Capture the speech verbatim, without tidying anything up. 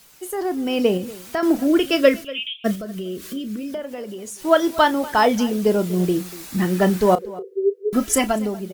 ಪರಿಸರದ ಮೇಲೆ ತಮ್ಮ ಹೂಡಿಕೆಗಳ ಬಗ್ಗೆ ಈ ಬಿಲ್ಡರ್ಗಳಿಗೆ ಸ್ವಲ್ಪನೂ ಕಾಳಜಿ ಇಲ್ದಿರೋದು ನೋಡಿ ನಂಗಂತೂ ಗುಪ್ಸೆ ಬಂದೋಗಿದೆ.